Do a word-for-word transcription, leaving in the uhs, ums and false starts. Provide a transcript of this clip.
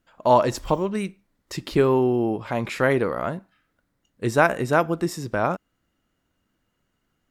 Oh, it's probably to kill Hank Schrader, right? Is that is that what this is about?